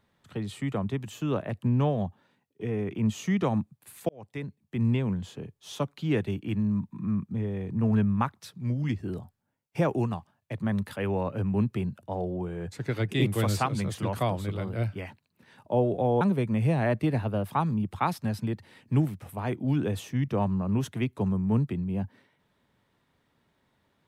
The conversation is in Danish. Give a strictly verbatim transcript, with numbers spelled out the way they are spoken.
kritisk sygdom, det betyder, at når øh, en sygdom får den benævnelse, så giver det en, øh, nogle magtmuligheder herunder, at man kræver øh, mundbind og øh, så kan regeringen et forsamlingsloft og sådan noget. Ja. ja. Og, og tankevækkende her er, at det, der har været frem i pressen, er sådan lidt, nu er vi på vej ud af sygdommen, og nu skal vi ikke gå med mundbind mere.